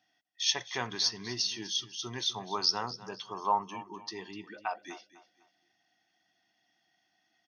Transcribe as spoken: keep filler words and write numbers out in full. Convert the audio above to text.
Chacun de ces messieurs soupçonnait son voisin d'être vendu au terrible abbé.